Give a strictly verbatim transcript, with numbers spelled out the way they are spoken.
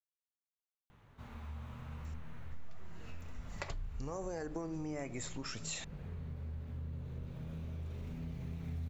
Новый альбом Мияги слушать.